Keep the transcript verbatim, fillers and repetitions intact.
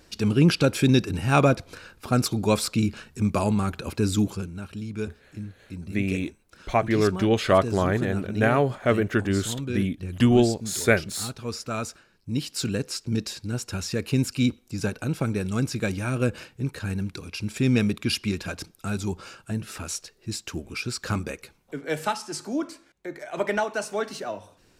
Im Ring stattfindet in Herbert, Franz Rogowski im Baumarkt auf der Suche nach Liebe in, in den Gängen. Popular DualShock line and now have introduced the DualSense. Nicht zuletzt mit Nastassja Kinski, die seit Anfang der neunziger Jahre in keinem deutschen Film mehr mitgespielt hat. Also ein fast historisches Comeback. Fast ist gut, aber genau das wollte ich auch.